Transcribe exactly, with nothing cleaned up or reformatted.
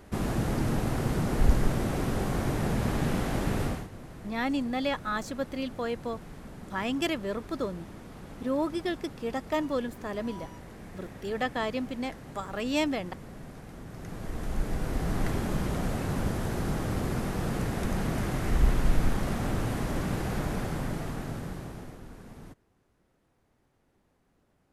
ഞാൻ ഇന്നലെ ആശുപത്രിയിൽ പോയപ്പോ ഭയങ്കര വെറുപ്പ് തോന്നി. രോഗികൾക്ക് കിടക്കാൻ പോലും സ്ഥലമില്ല. വൃത്തിയുടെ കാര്യം പിന്നെ പറയേം വേണ്ട.